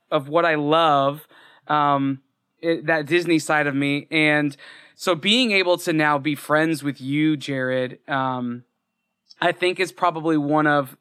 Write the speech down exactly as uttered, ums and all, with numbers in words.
of what I love, um, it, that Disney side of me. And so being able to now be friends with you, Jared, um, I think is probably one of